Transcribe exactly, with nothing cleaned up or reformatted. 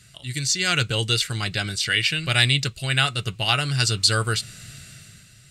You can see how to build this from my demonstration, but I need to point out that the bottom has observers.